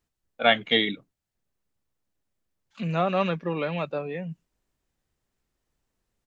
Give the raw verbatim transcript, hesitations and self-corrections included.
Tranquilo. No, no, no hay problema, está bien.